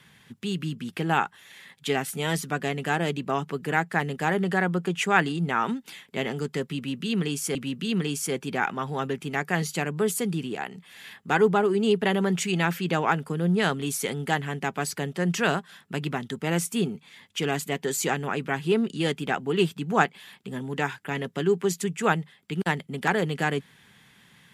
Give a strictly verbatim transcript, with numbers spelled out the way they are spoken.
P B B kelak. Jelasnya, sebagai negara di bawah pergerakan negara-negara berkecuali enam dan anggota P B B Malaysia, P B B Malaysia tidak mahu ambil tindakan secara bersendirian. Baru-baru ini, Perdana Menteri Nafi Dawan kononnya Malaysia enggan hantar pasukan tentera bagi bantu Palestin. Jelas Datuk Seri Anwar Ibrahim, ia tidak boleh dibuat dengan mudah kerana perlu persetujuan dengan negara-negara